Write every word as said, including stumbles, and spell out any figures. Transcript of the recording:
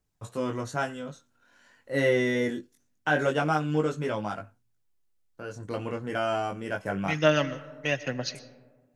todos los años. Eh, a ver, lo llaman Muros Mira Omar. ¿Sabes? En plan, Muros mira, mira hacia el mar. Mira, no, mira hacia el mar, sí.